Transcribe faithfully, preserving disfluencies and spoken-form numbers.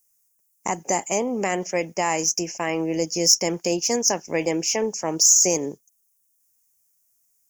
At the end Manfred dies defying religious temptations of redemption from sin.